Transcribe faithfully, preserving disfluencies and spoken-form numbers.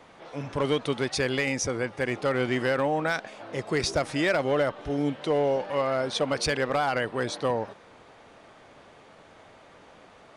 un prodotto d'eccellenza del territorio di Verona, e questa fiera vuole appunto eh, insomma, celebrare questo